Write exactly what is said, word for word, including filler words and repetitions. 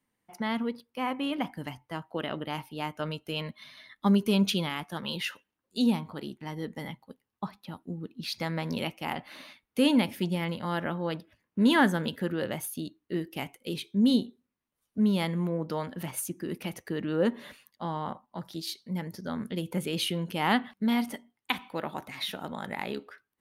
már, hogy kb. Lekövette a koreográfiát, amit én amit én csináltam, és ilyenkor így ledöbbenek, hogy Atya úristen, mennyire kell tényleg figyelni arra, hogy mi az, ami körülveszi őket, és mi milyen módon vesszük őket körül a, a kis, nem tudom, létezésünkkel, mert ekkora hatással van rájuk.